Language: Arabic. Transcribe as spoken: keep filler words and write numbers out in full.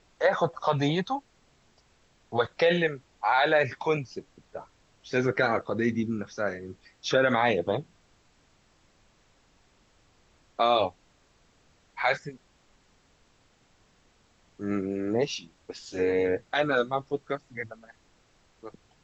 اخد قضيته واتكلم على الكونسبت بتاعه. مش لازم اتكلم على القضيه دي من نفسها، يعني مش فارقه معايا، فاهم؟ اه، حاسس. مم، ماشي، بس آه، انا مع بودكاست جدا معاك.